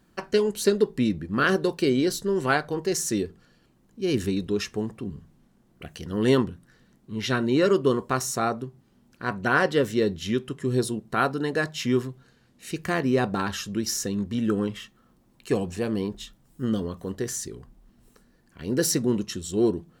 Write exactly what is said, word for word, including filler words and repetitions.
até um por cento do P I B. Mais do que isso não vai acontecer. E aí veio dois ponto um. Para quem não lembra, em janeiro do ano passado, Haddad havia dito que o resultado negativo ficaria abaixo dos cem bilhões, que obviamente não aconteceu. Ainda segundo o Tesouro,